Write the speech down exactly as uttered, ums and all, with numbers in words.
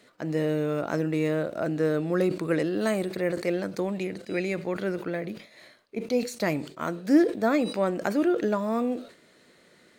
அந்த அதனுடைய அந்த முளைப்புகள் எல்லாம் இருக்கிற இடத்த எல்லாம் தோண்டி எடுத்து வெளியே போடுறதுக்குள்ளாடி இட் டேக்ஸ் டைம். அது தான் இப்போ அந்த அது ஒரு லாங்